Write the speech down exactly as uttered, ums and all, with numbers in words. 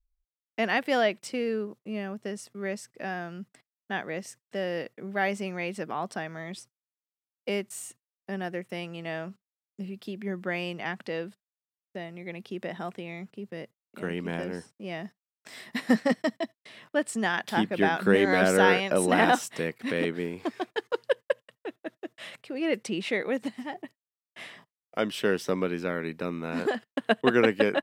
And I feel like, too, you know, with this risk, um, not risk, the rising rates of Alzheimer's, it's another thing, you know, if you keep your brain active, then you're going to keep it healthier, keep it. Gray know, matter. Those, yeah. Let's not talk keep about your gray neuroscience matter elastic, now. Baby. Can we get a t-shirt with that? I'm sure somebody's already done that. We're going to get